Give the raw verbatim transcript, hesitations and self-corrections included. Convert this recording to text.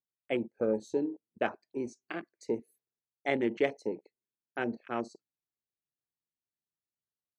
a person that is active, energetic, and has